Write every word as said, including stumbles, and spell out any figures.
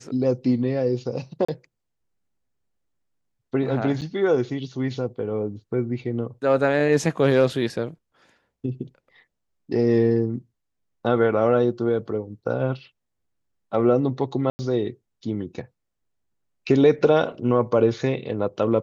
Le atiné a esa. Pri- Al Ajá. principio iba a decir Suiza, pero después dije no. No, también hubiese escogido Suiza. Eh, a ver, ahora yo te voy a preguntar, hablando un poco más de química. ¿Qué letra no aparece en la tabla